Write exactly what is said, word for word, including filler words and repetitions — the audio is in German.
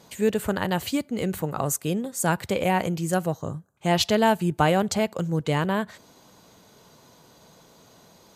Ich würde von einer vierten Impfung ausgehen, sagte er in dieser Woche. Hersteller wie BioNTech und Moderna